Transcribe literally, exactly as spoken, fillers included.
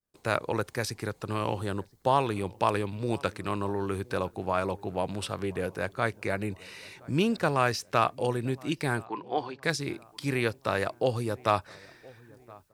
että olet käsikirjoittanut ja ohjannut paljon, paljon muutakin. On ollut lyhyt elokuva, elokuvaa, musavideoita ja kaikkea. Niin minkälaista oli nyt ikään kuin ohi, käsikirjoittaa ja ohjata